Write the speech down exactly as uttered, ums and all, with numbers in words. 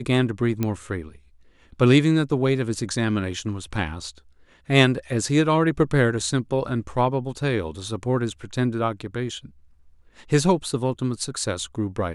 began to breathe more freely, believing that the weight of his examination was past, and, as he had already prepared a simple and probable tale to support his pretended occupation, his hopes of ultimate success grew brighter.